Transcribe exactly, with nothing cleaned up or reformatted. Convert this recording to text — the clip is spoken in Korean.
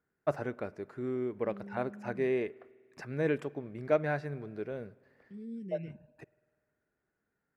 아 다를 것 같아요. 그 뭐랄까 닭 음. 닭의 잡내를 쪼끔 민감해하시는 분들은 음 일단 네네. 대